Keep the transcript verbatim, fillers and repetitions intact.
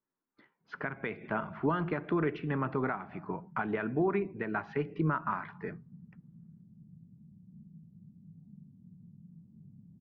Scarpetta fu anche attore cinematografico agli albori della settima arte.